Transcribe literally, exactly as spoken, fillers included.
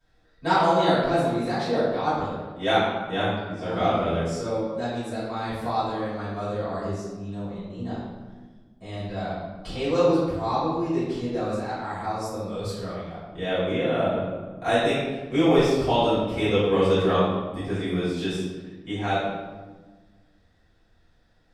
Not only our cousin, he's actually our godbrother. Yeah, yeah, he's our um, godbrother. So that means that my father and my mother are his Nino and Nina. And uh, Caleb was probably the kid that was at our house the most growing up. Yeah, we, uh, I think we always called him Caleb Rosa Drum because he was just, he had